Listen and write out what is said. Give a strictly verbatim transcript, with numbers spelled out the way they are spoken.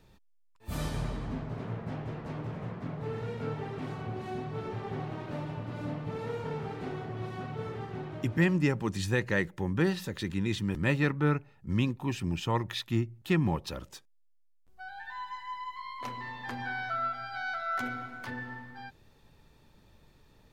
Η πέμπτη από τις δέκα εκπομπές θα ξεκινήσει με Μέγερμπερ, Μίνκους, Μουσόργκσκι και Μότσαρτ.